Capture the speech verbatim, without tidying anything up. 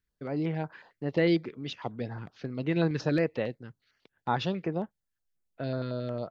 يبقى ليها نتائج مش حابينها في المدينة المثالية بتاعتنا. عشان كده